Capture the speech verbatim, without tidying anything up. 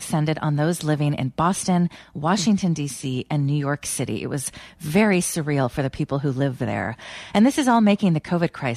descended on those living in Boston, Washington, D C, and New York City. It was very surreal for the people who live there. And this is all making the COVID crisis